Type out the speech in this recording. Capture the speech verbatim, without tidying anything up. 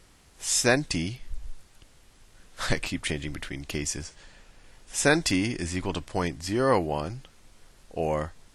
centi, I keep changing between cases, centi is equal to zero point zero one or